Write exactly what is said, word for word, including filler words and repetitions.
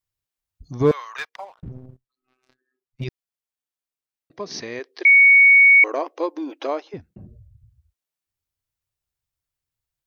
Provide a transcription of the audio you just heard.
Vøle på. På seteret, vøla på butaket.